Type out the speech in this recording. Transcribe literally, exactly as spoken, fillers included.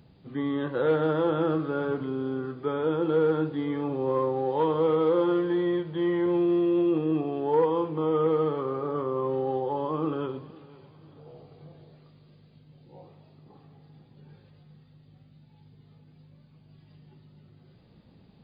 بهذا البلد ووالد وما ولد